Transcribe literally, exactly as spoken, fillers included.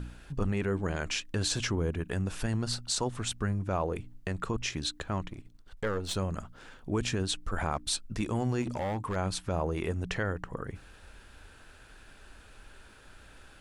Bonita Ranch is situated in the famous Sulphur Spring Valley in Cochise County, Arizona, which is perhaps the only all-grass valley in the territory.